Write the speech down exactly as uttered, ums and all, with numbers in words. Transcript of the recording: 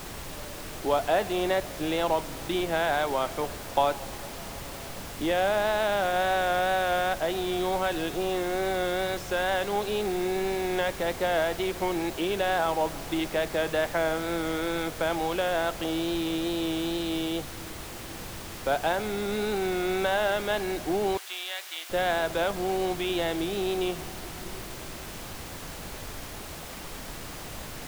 وأذنت لربها وحقت يا أيها الإنسان إنك كادح إلى ربك كدحا فملاقيه فأما من أوتي كتابه بيمينه